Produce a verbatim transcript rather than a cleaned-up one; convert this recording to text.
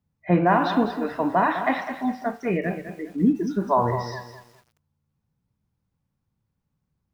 Helaas moeten we vandaag echter constateren dat dit niet het geval is.